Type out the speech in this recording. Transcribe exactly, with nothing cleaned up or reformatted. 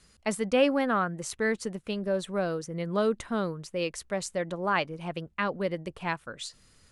As the day went on, the spirits of the Fingos rose, and in low tones they expressed their delight at having outwitted the Kaffirs.